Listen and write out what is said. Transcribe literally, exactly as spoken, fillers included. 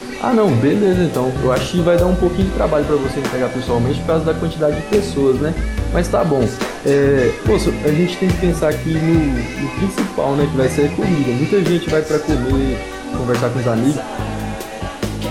Ah não, beleza então. Eu acho que vai dar um pouquinho de trabalho para você entregar pessoalmente por causa da quantidade de pessoas, né? Mas tá bom. É, moço, a gente tem que pensar aqui no, no principal, né? Que vai ser a comida. Muita gente vai para comer, conversar com os amigos.